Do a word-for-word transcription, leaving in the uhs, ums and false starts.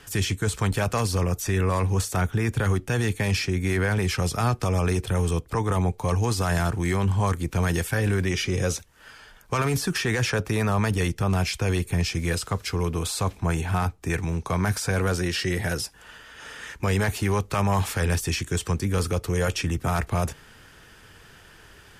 fejlesztési központját azzal a céllal hozták létre, hogy tevékenységével és az általa létrehozott programokkal hozzájáruljon Hargita megye fejlődéséhez, valamint szükség esetén a megyei tanács tevékenységéhez kapcsolódó szakmai háttérmunka megszervezéséhez. Mai meghívottam a fejlesztési központ igazgatója, Csilip Árpád.